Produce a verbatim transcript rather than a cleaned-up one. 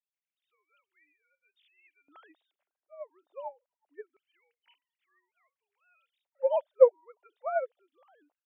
result is awesome with the class design.